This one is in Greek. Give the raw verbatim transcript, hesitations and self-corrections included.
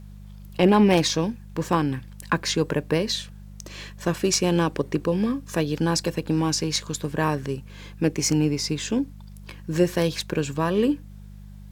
ένα μέσο που θα είναι αξιοπρεπές, θα αφήσει ένα αποτύπωμα, θα γυρνάς και θα κοιμάσαι ήσυχο το βράδυ με τη συνείδησή σου, δεν θα έχεις προσβάλει